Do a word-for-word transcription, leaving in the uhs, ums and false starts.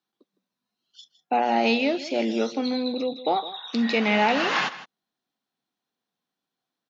Para ello se alió con un grupo, Generali.